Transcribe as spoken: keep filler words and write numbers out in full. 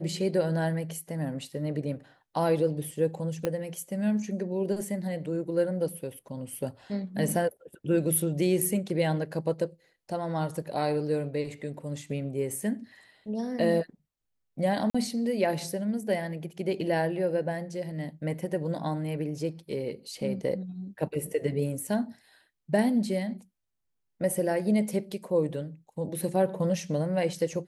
bir şey de önermek istemiyorum. İşte ne bileyim, ayrıl bir süre, konuşma demek istemiyorum. Çünkü burada senin hani duyguların da söz konusu. Hı Hani hı. sen duygusuz değilsin ki bir anda kapatıp tamam artık ayrılıyorum, beş gün konuşmayayım diyesin. Yani. Ee, Yani ama şimdi yaşlarımız da yani gitgide ilerliyor ve bence hani Mete de bunu anlayabilecek e, Hı şeyde, hı. kapasitede bir insan. Bence mesela yine tepki koydun. ko- Bu sefer konuşmadın ve işte çok